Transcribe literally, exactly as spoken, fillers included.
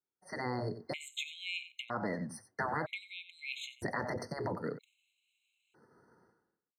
Today is Julie Robbins, Director of Operations at the Cable Group.